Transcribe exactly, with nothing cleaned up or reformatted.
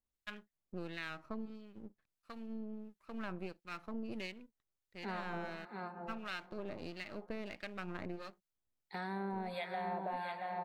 rồi là không không không làm việc và không nghĩ đến. Thế À, là à, xong là tôi lại lại ok lại cân bằng lại được. à, vậy là bà